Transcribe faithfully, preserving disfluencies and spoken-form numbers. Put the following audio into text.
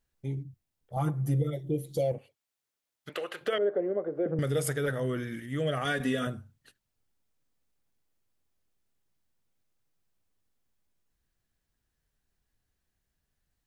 تعدي بقى تفطر. انت كنت بتعمل ايه؟ كان يومك ازاي في المدرسه كده او اليوم العادي يعني؟